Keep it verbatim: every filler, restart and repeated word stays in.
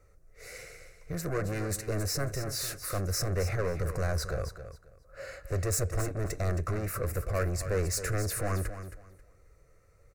Here's the word used in a sentence from the Sunday Herald of Glasgow. The disappointment and grief of the party's base transformed